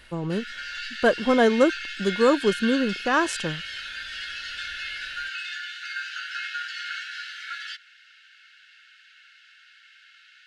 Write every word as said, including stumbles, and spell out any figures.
moment, but when I looked, the grove was moving faster.